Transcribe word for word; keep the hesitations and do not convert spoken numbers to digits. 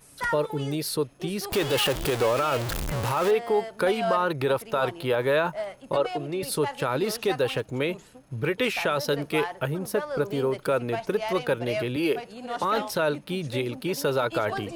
और उन्नीस सौ तीस के दशक के दौरान भावे को कई बार गिरफ्तार किया गया और उन्नीस सौ चालीस के दशक में ब्रिटिश शासन के अहिंसक प्रतिरोध का नेतृत्व करने के लिए पाँच साल की जेल की सजा काटी।